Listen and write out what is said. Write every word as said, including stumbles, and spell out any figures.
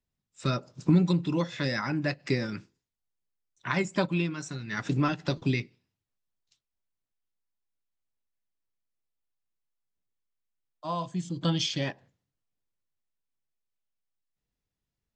فممكن تروح عندك، عايز تاكل ايه مثلا؟ يعني في دماغك تاكل ايه؟ اه، في سلطان الشام.